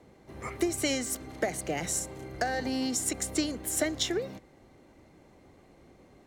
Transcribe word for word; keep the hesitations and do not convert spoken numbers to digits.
This is, best guess, early sixteenth century?